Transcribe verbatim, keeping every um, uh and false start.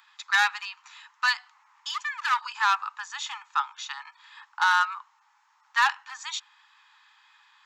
to gravity. But even though we have a position function, um, that position